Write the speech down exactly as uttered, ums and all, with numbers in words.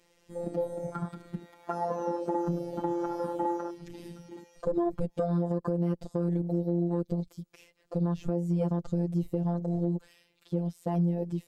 Comment peut-on reconnaître le gourou authentique? Comment choisir entre différents gourous qui enseignent différents